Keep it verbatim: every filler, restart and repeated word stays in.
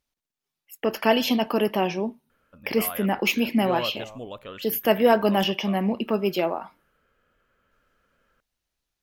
"Spotkali się na korytarzu. Krystyna uśmiechnęła się, przedstawiła go narzeczonemu i powiedziała."